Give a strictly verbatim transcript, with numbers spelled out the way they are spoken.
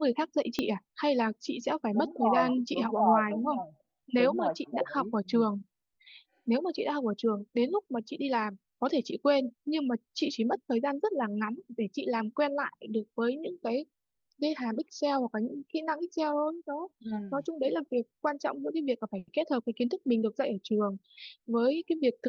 người khác dạy chị à? Hay là chị sẽ phải mất Đúng thời rồi, gian chị đúng học ở rồi, ngoài đúng đúng không? rồi. Nếu Đúng mà rồi, chị chị đã đồng học ý. ở trường, nếu mà chị đã học ở trường, đến lúc mà chị đi làm, có thể chị quên, nhưng mà chị chỉ mất thời gian rất là ngắn để chị làm quen lại được với những cái cái hàm Excel hoặc là những kỹ năng Excel thôi đó. Ừ. Nói chung đấy là việc quan trọng giữa cái việc là phải kết hợp cái kiến thức mình được dạy ở trường với cái việc thực